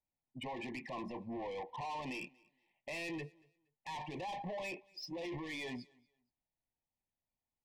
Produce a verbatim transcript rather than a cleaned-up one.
Georgia becomes a royal colony. And after that point, slavery is